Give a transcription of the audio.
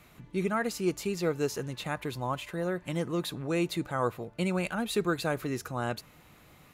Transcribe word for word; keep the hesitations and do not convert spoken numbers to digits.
You can already see a teaser of this in the chapter's launch trailer, and it looks way too powerful. Anyway, I'm super excited for these collabs.